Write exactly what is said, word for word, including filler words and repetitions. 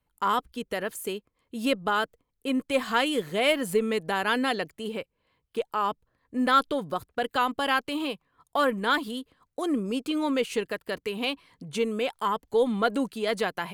آپ کی طرف سے یہ بات انتہائی غیر ذمہ دارانہ لگتی ہے کہ آپ نہ تو وقت پر کام پر آتے ہیں اور نہ ہی ان میٹنگوں میں شرکت کرتے ہیں جن میں آپ کو مدعو کیا جاتا ہے۔